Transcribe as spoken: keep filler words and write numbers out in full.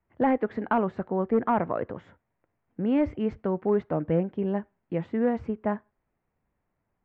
Lähetyksen alussa kuultiin arvoitus. Mies istuu puiston penkillä ja syö sitä,